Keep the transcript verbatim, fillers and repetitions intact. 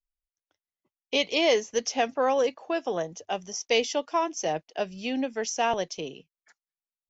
It is the temporal equivalent of the spatial concept of universality.